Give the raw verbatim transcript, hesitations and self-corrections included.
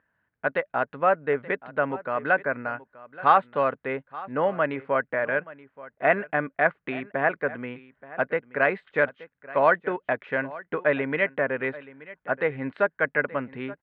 ਅਤੇ ਅੱਤਵਾਦ ਦੇ ਵਿੱਤ ਦਾ ਮੁਕਾਬਲਾ ਕਰਨਾ, ਖਾਸ ਤੌਰ ਤੇ no money for terror, N M F T ਪਹਿਲਕਦਮੀ ਅਤੇ Christchurch call to action to eliminate terrorist ਅਤੇ ਹਿੰਸਕ ਕੱਟੜਪੰਥੀ